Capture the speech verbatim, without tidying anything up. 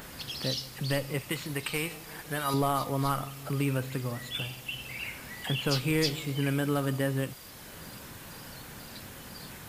that, that if this is the case, then Allah will not leave us to go astray. And so here she's in the middle of a desert.